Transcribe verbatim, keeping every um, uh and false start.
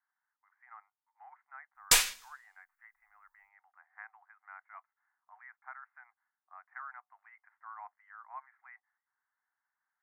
We've seen on most nights, or majority of nights, J T Miller being able to handle his matchups. Elias Pettersson uh, tearing up the league to start off the year. Obviously,